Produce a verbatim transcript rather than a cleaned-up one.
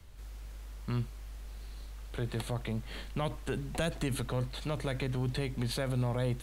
Hmm. Pretty fucking... Not th that difficult. Not like it would take me seven or eight.